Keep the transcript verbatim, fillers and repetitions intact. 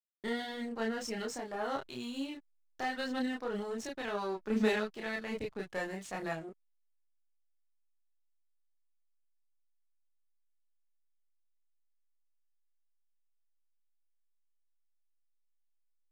Mm, bueno, sí, uno salado y tal vez me anime por uno dulce, pero primero quiero ver la dificultad del salado.